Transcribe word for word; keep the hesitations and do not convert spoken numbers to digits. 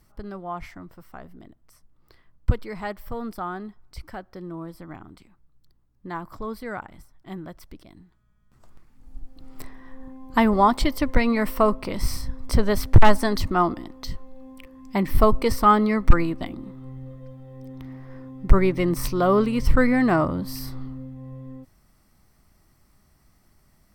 in the washroom for five minutes. Put your headphones on to cut the noise around you. Now close your eyes and let's begin. I want you to bring your focus to this present moment and focus on your breathing. Breathe in slowly through your nose